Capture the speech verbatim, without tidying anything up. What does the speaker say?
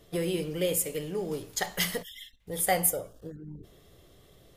io inglese che lui, cioè, nel senso, mm,